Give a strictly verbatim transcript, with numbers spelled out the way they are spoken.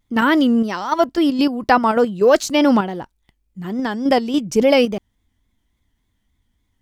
ನಾನ್ ಇನ್ಯಾವತ್ತೂ ಇಲ್ಲಿ ಊಟ ಮಾಡೋ ಯೋಚ್ನೆನೂ ಮಾಡಲ್ಲ. ನನ್ ಅನ್ನದಲ್ಲಿ ಜಿರಳೆ ಇದೆ.